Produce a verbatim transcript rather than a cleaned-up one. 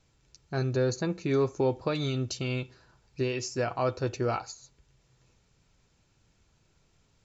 And uh, thank you for pointing this out to us.